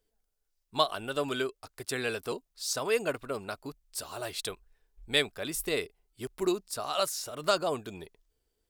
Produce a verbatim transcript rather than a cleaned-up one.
మా అన్నదమ్ములు, అక్కచెల్లెళ్ళతో సమయం గడపడం నాకు చాలా ఇష్టం. మేం కలిస్తే ఎప్పుడూ చాలా సరదాగా ఉంటుంది.